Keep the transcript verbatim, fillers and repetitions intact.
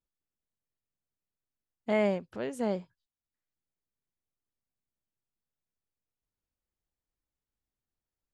É, pois é.